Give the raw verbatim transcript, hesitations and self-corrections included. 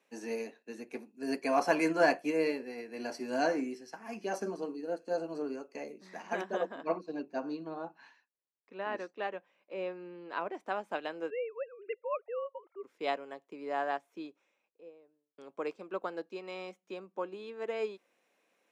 Desde, desde, que, desde que vas saliendo de aquí de, de, de la ciudad y dices, ay, ya se nos olvidó esto, ya se nos olvidó que hay, ahorita lo compramos en el camino, ¿ah? Claro, Es- claro. Em, ahora estabas hablando de, bueno, un deporte o o surfear, una actividad así. Em, por ejemplo, cuando tienes tiempo libre y